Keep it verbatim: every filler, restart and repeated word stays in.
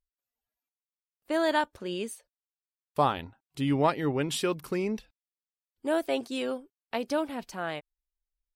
Fill it up, please. Fine. Do you want your windshield cleaned? No, thank you. I don't have time.